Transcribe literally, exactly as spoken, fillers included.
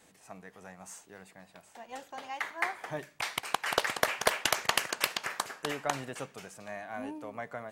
さんでございます。よろしくお願いします。よろしくお願いします。はい。っていう感じでちょっとですね、えっと毎回毎